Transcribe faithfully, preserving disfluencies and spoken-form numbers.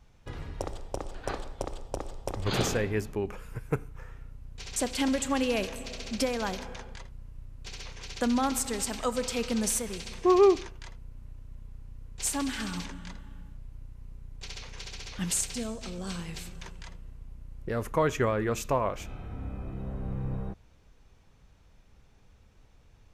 What to say? Here's Boob. September twenty-eighth, daylight. The monsters have overtaken the city. Woohoo! Somehow, I'm still alive. Yeah, of course you are. You're stars.